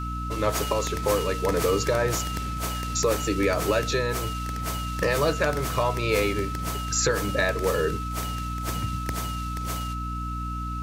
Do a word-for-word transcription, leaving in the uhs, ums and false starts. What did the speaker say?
enough to false report like one of those guys. So let's see, we got legend, and let's have him call me a certain bad word.